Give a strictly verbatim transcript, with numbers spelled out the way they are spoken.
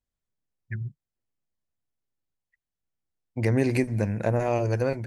جميل جدا. انا غالبا